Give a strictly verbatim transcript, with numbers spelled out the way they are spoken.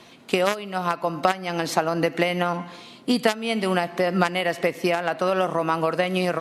que hoy nos acompañan en el Salón de Pleno, y también de una manera especial a todos los romangordeños y